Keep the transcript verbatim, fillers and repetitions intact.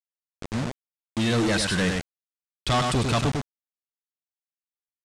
yesterday. Talked to a couple